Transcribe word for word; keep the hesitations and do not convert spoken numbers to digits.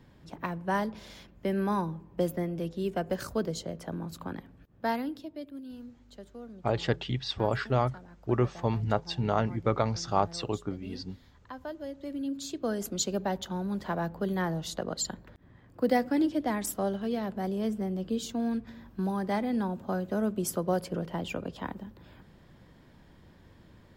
که اول به ما، به زندگی و به خودش اعتماد کنه. Welcher Tiefs Vorschlag wurde vom Nationalen Übergangsrat zurückgewiesen. اول باید ببینیم چی باعث میشه که بچه‌هامون توکل نداشته باشن. کودکانی که در سالهای اولیه زندگیشون مادر ناپایدار و بی‌ثباتی رو تجربه کردن.